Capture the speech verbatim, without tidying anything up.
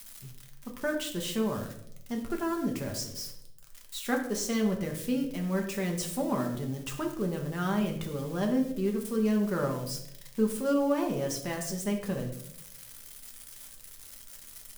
approached the shore and put on the dresses, struck the sand with their feet, and were transformed in the twinkling of an eye into eleven beautiful young girls who flew away as fast as they could.